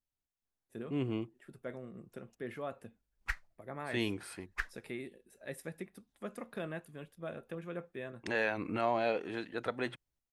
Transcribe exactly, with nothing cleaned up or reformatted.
Entendeu? Uhum. Tipo, tu pega um trampo P J, paga mais. Sim, sim. Só que aí, aí você vai ter que, tu vai trocando, né? Tu vê onde tu vai, até onde vale a pena. É, não, é, eu já, já trabalhei de